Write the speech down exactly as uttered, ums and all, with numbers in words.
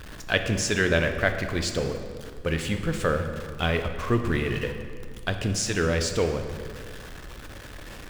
I consider that I practically stole it, but if you prefer, I appropriated it. I consider I stole it.